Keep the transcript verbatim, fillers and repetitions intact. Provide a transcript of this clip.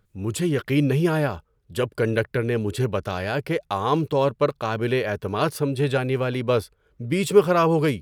مجھے یقین نہیں آیا جب کنڈکٹر نے مجھے بتایا کہ عام طور پر قابل اعتماد سمجھی جانے والی بس بیچ میں خراب ہو گئی!